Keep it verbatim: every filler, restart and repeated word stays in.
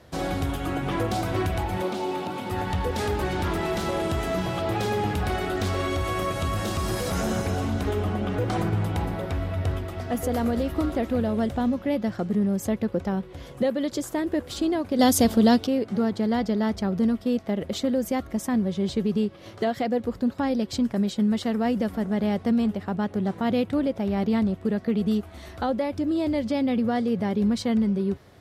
السلام علیکم تر ټولو اول پام وکړئ د خبرونو سرټکو ته د بلوچستان په پښین او کلا سیف الله کې دوه جلا جلا چاودنو کې تر شلو زیات کسان وژل شوي دي. د خیبر پښتونخوا الیکشن کمیشن مشر وايي د فروری اتم انتخاباتو لپاره ټولې تیاریاں پوره کړې دي او د اټومي انرژي نړیوالې ادارې مشر نن د